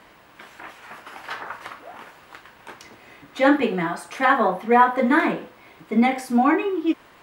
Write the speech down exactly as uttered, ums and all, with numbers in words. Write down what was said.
Jumping Mouse traveled throughout the night. The next morning he